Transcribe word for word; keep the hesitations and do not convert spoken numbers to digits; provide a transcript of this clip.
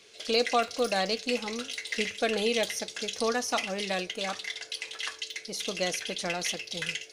Clay pot को directly हम heat पर नहीं रख सकते, थोड़ा सा ऑयल डाल के आप इसको गैस पे चढ़ा सकते हैं।